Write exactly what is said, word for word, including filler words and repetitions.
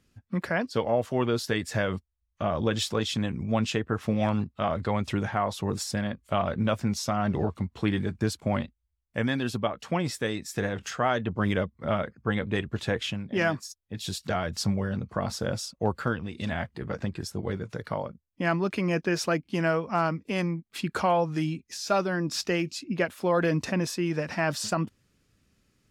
Okay. So all four of those states have uh, legislation in one shape or form uh, going through the House or the Senate. Uh, nothing signed or completed at this point. And then there's about twenty states that have tried to bring it up, uh, bring up data protection. And yeah. It's, it's just died somewhere in the process, or currently inactive, I think is the way that they call it. Yeah. I'm looking at this like, you know, um, in, if you call the southern states, you got Florida and Tennessee that have some